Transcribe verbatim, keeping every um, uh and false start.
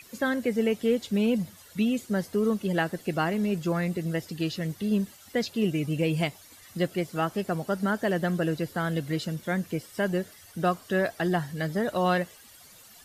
पाकिस्तान के जिले केच में बीस मजदूरों की हलाकत के बारे में जॉइंट इन्वेस्टिगेशन टीम तश्कील दे दी गई है, जबकि इस वाक़े का मुकदमा कल अदम बलूचिस्तान लिबरेशन फ्रंट के सदर डॉक्टर अल्लाह नजर और